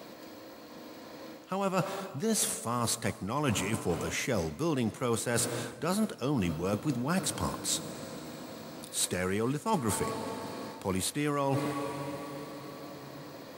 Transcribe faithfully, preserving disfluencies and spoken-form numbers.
However, this fast technology for the shell building process doesn't only work with wax parts. Stereolithography, polystyrol,